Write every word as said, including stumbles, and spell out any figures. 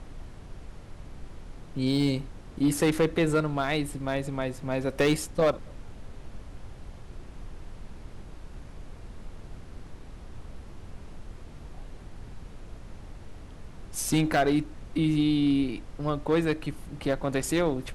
E isso aí foi pesando mais, mais e mais, mais até estourar. Sim, cara, e, e uma coisa que, que aconteceu, tipo,